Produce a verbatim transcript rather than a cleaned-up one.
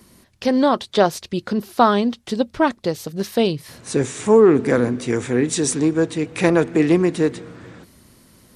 cannot just be confined to the practice of the faith. The full guarantee of religious liberty cannot be limited